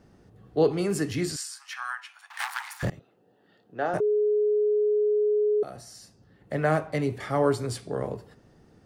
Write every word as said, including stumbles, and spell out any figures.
Well, it means that Jesus is in charge of everything, not us, and not any powers in this world.